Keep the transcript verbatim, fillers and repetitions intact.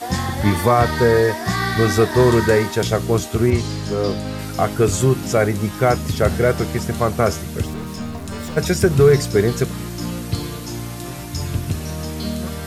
private, vânzătorul de aici și-a construit, a căzut, s-a ridicat și a creat o chestie fantastică, știi? Aceste două experiențe